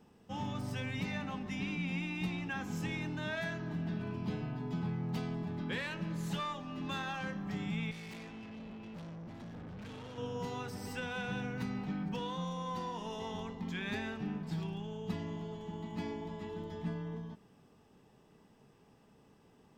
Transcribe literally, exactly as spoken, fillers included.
Genom dina sinnen en sommarvind blåser bort en tår.